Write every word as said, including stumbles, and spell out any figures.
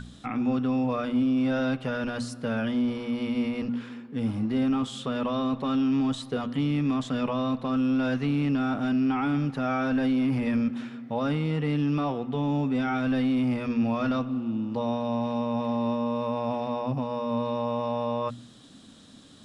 نعبد وإياك نستعين اهدنا الصراط المستقيم صراط الذين أنعمت عليهم غير المغضوب عليهم ولا الضالين